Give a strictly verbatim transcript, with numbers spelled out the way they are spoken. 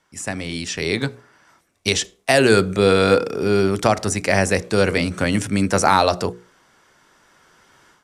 személyiség, és előbb ö, ö, tartozik ehhez egy törvénykönyv, mint az állatok.